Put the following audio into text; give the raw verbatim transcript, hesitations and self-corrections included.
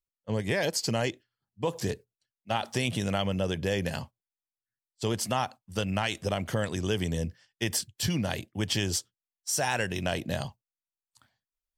I'm like, yeah, it's tonight. Booked it, not thinking that I'm another day now. So it's not the night that I'm currently living in. It's tonight, which is Saturday night now.